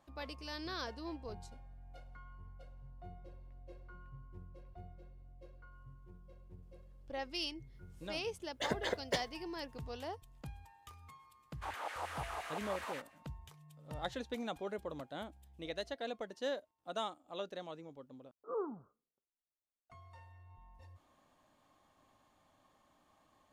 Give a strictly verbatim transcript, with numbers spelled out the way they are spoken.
படிக்கலாம்னா அதுவும் போச்சு. பிரவீன், ஃபேஸ்ல பவுடர் கொஞ்சம் அதிகமா இருக்கு போல. அதிகமா இருக்கு. ஆக்சுவலி ஸ்பீக்கிங் நான் பவுடரே போட மாட்டேன். இன்னைக்கு ஏதாச்சும் கையில பட்டுச்சு, அதான் அளவு தெரியாம அதிகமா போட்டேன் போல.